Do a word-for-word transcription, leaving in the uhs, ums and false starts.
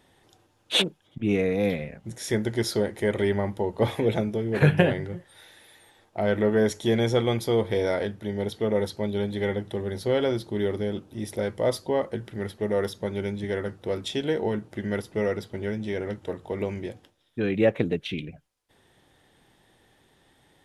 Bien. Siento que, sue- que rima un poco, volando y volando vengo. A ver, lo que es, ¿quién es Alonso de Ojeda? El primer explorador español en llegar a la actual Venezuela, descubridor de la isla de Pascua, el primer explorador español en llegar al actual Chile o el primer explorador español en llegar a la actual Colombia. Yo diría que el de Chile.